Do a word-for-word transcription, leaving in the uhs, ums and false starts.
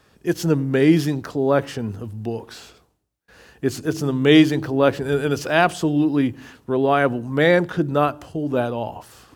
It's an amazing collection of books. It's, it's an amazing collection, and, and it's absolutely reliable. Man could not pull that off.